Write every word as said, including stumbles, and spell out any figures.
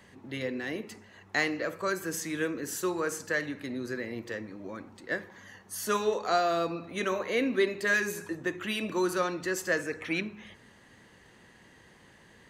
day and night. And of course the serum is so versatile, you can use it anytime you want. Yeah. So um, you know, in winters the cream goes on just as a cream.